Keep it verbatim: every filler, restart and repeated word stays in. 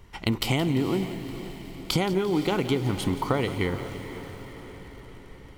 And Cam Newton? Cam Newton, we got to give him some credit here.